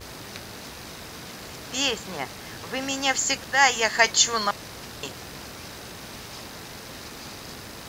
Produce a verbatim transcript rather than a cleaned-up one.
Песня «Вы меня всегда, я хочу на...»